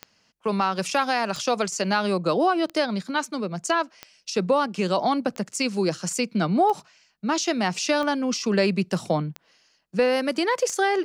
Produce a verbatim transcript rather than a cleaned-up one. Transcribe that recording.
כלומר, אפשר היה לחשוב על סנריו גרוע יותר, נכנסנו במצב שבו הגירעון בתקציב הוא יחסית נמוך, מה שמאפשר לנו שולי ביטחון. ומדינת ישראל